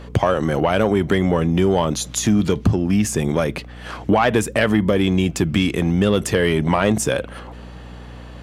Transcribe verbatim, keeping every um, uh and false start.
department? Why don't we bring more nuance to the policing? Like, why does everybody need to be in military mindset?